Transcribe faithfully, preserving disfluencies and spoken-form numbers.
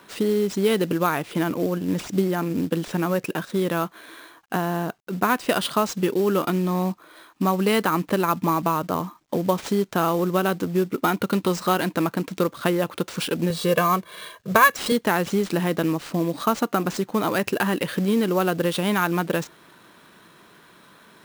في زيادة بالوعي فينا نقول نسبيا بالسنوات الأخيرة. آه بعد في أشخاص بيقولوا أنه مولاد عم تلعب مع بعضها وبسيطة، والولد بيقول أنتوا كنتوا صغار أنت ما كنت تضرب خيك وتدفش ابن الجيران. بعد في تعزيز لهيدا المفهوم، وخاصة بس يكون أوقات الأهل إخدين الولد راجعين على المدرسة